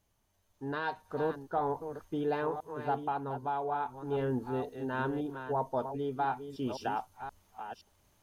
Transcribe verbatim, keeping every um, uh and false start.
Na krótką chwilę zapanowała między nami kłopotliwa cisza.